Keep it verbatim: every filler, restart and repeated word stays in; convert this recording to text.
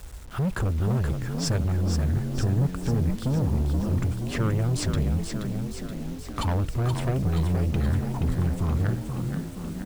I could like, said my mother, to look through the keyhole out of curiosity. Call it by its right name, my dear, quoth my father.